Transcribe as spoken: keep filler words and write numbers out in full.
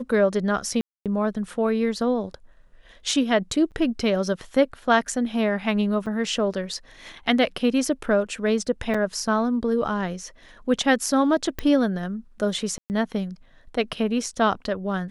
girl did not seem to be more than four years old. She had two pigtails of thick flaxen hair hanging over her shoulders, and at Katie's approach raised a pair of solemn blue eyes, which had so much appeal in them, though she said nothing, that Katie stopped at once.